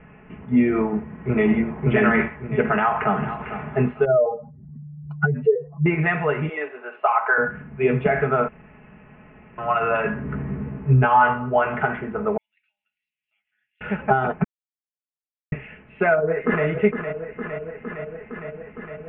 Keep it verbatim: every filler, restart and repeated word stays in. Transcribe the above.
you you know you generate different outcomes. And so the example that he uses is soccer. The objective of one of the non-one countries of the world. Uh, so you know you take